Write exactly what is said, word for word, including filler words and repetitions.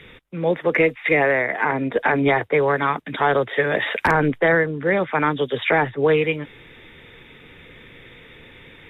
multiple kids together, and, and yet they were not entitled to it. And they're in real financial distress, waiting.